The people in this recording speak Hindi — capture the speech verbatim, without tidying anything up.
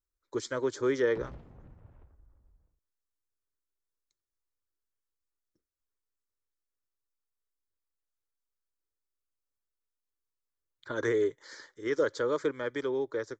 कुछ ना कुछ हो ही जाएगा। अरे ये तो अच्छा होगा, फिर मैं भी लोगों को कह सकता